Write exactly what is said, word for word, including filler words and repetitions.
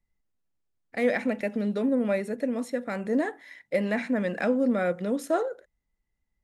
ايوه، احنا كانت من ضمن مميزات المصيف عندنا ان احنا من اول ما بنوصل